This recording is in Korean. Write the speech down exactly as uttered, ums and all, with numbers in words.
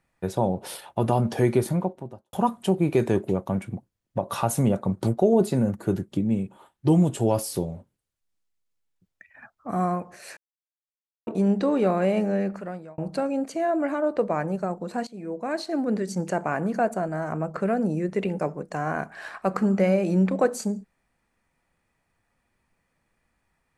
그래서 아, 난 되게 생각보다 철학적이게 되고 약간 좀 막 가슴이 약간 무거워지는 그 느낌이 너무 좋았어. 아, 인도 여행을 그런 영적인 체험을 하러도 많이 가고 사실 요가 하시는 분들 진짜 많이 가잖아. 아마 그런 이유들인가 보다. 아, 근데 인도가 진짜